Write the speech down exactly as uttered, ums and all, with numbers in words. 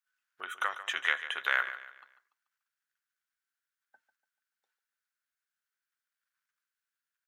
We've got to get to them.